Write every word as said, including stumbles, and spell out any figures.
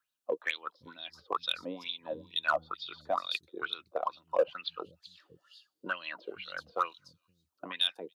okay, what's next? What's that mean? And, you know, so it's just kind of like there's a thousand questions, but no answers, right? So, I mean, I think